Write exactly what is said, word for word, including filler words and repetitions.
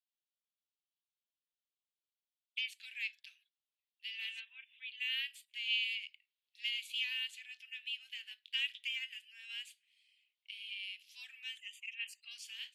Es correcto. De la labor freelance, de, le decía hace rato un amigo, de adaptarte a las nuevas eh, formas de hacer las cosas